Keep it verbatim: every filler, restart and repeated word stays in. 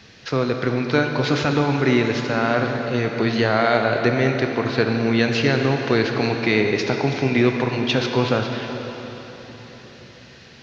So, le pregunta cosas al hombre y el estar eh, pues ya demente por ser muy anciano, pues como que está confundido por muchas cosas.